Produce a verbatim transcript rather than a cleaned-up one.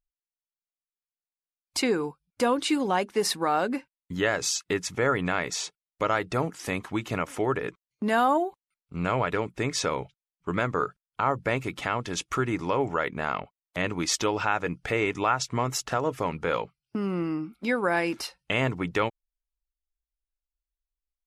two. Don't you like this rug? Yes, it's very nice, but I don't think we can afford it. No? No, I don't think so. Remember, our bank account is pretty low right now, and we still haven't paid last month's telephone bill. Hmm, you're right. And we don't